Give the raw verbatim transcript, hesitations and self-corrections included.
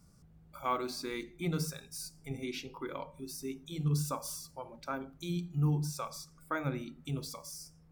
how to say innocence in Haitian Creole. You say innocence one more time. Innocence. Finally, innocence.